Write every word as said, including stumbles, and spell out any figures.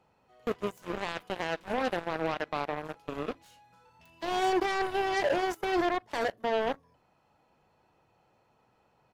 Because you have to have more than one water bottle in the cage. And down here is the little pellet bowl.